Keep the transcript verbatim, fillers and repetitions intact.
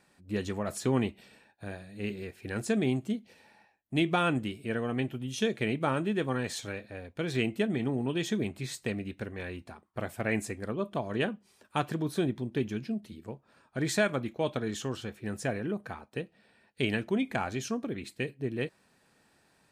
di agevolazioni eh, e, e finanziamenti. Nei bandi, il regolamento dice che nei bandi devono essere eh, presenti almeno uno dei seguenti sistemi di premialità: preferenza in graduatoria, attribuzione di punteggio aggiuntivo, riserva di quota delle risorse finanziarie allocate, e in alcuni casi sono previste delle